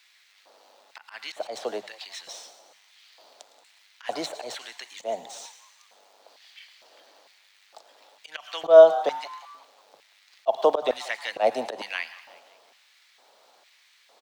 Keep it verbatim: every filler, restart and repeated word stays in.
Are these isolated cases? Are these isolated events? In October twenty, October twenty-second, nineteen thirty-nine,